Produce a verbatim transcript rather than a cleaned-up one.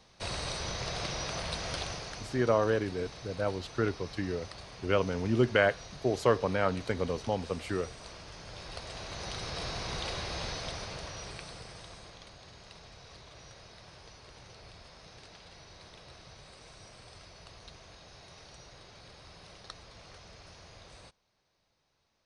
see it already that, that that was critical to your development. When you look back full circle now and you think of those moments, I'm sure.